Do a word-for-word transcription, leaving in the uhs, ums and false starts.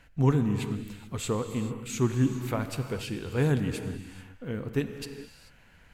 modernisme, og så en solid faktabaseret realisme. Og den